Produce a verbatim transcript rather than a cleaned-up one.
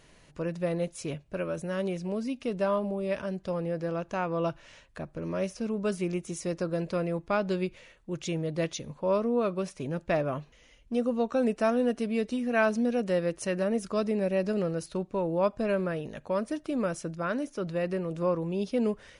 Pored Venecije, prva znanja iz muzike dao mu je Antonio della Tavola, kapelmajstor u bazilici Svetog Antonija u Padovi, u čijem je dečijem horu Agostino pevao. Njegov vokalni talenat je bio tih razmera da je već sedamnaest godina redovno nastupao u operama i na koncertima, sa dvanaest odveden u dvor u Minhenu